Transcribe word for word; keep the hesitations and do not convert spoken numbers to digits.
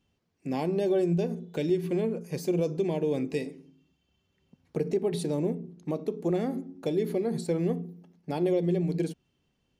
ನಾಣ್ಯಗಳಿಂದ ಖಲೀಫನ ಹೆಸರು ರದ್ದು ಮಾಡುವಂತೆ ಪ್ರತಿಭಟಿಸಿದನು ಮತ್ತು ಪುನಃ ಖಲೀಫನ ಹೆಸರನ್ನು ನಾಣ್ಯಗಳ ಮೇಲೆ ಮುದ್ರಿಸ